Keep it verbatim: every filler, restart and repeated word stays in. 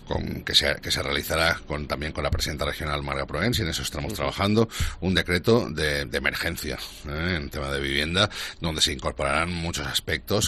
con, que, se, que se realizará con, también con la presidenta regional Marga Proens, y en eso estamos uh-huh. trabajando, un decreto de, de emergencia ¿eh? en tema de vivienda, donde se incorporarán muchos aspectos